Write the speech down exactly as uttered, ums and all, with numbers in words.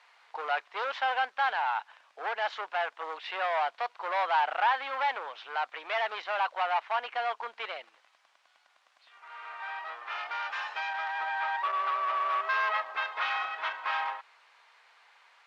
Col·lectiu Sargantana, una superproducció a tot color de Ràdio Venus, la primera emissora quadrafònica del continent.